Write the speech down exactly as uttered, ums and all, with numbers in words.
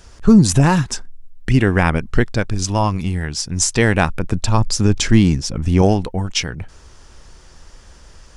"Who's that?" Peter Rabbit pricked up his long ears and stared up at the tops of the trees of the old orchard.